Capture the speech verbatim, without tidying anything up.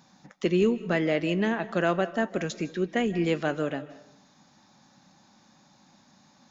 Actriu, ballarina, acròbata, prostituta i llevadora.